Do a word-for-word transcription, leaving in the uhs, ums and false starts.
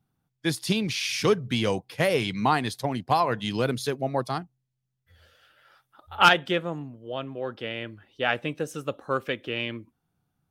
this team should be okay, minus Tony Pollard. Do you let him sit one more time? I'd give him one more game. Yeah, I think this is the perfect game